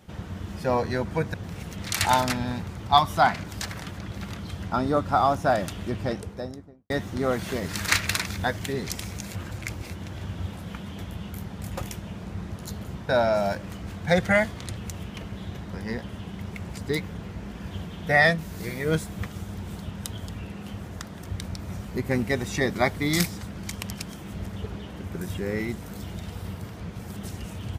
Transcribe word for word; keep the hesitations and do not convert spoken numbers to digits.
So you put on outside, on your car outside. You can then you can get your shape like this. The paper put here, stick. Then you use. You can get a shade like this. Put the shade.